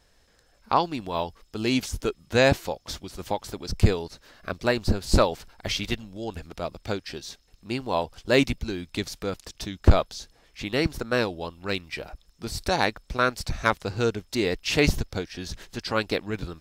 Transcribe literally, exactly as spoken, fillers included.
Owl, meanwhile, believes that their fox was the fox that was killed, and blames herself as she didn't warn him about the poachers. Meanwhile, Lady Blue gives birth to two cubs. She names the male one Ranger. The stag plans to have the herd of deer chase the poachers to try and get rid of them,